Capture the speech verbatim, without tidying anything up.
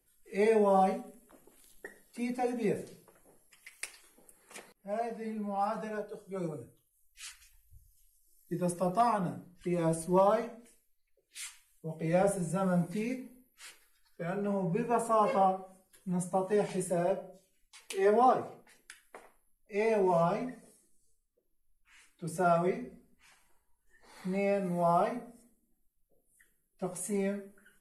إيه واي تي تكبير. هذه المعادلة تخبرنا إذا استطعنا قياس واي وقياس الزمن تي فإنه ببساطة نستطيع حساب إيه واي. إيه واي تساوي اثنين واي تقسيم